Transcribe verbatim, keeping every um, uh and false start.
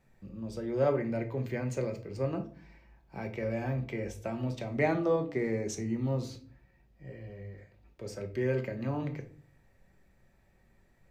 Nos ayuda a brindar confianza a las personas, a que vean que estamos chambeando, que seguimos eh, pues al pie del cañón, que